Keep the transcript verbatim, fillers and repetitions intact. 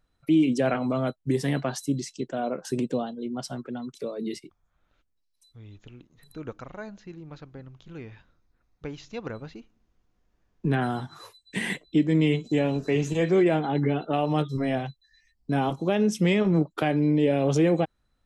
Tapi jarang banget. Biasanya pasti di sekitar segituan, lima sampai enam kilo aja sih. Wih, itu, itu udah keren sih lima sampai enam kilo ya. Pace-nya berapa sih? Nah, itu nih, yang pace-nya tuh yang agak lama sebenarnya. Nah, aku kan sebenarnya bukan, ya maksudnya bukan